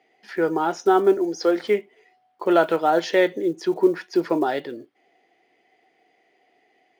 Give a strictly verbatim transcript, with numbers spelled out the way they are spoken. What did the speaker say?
für Maßnahmen, um solche Kollateralschäden in Zukunft zu vermeiden.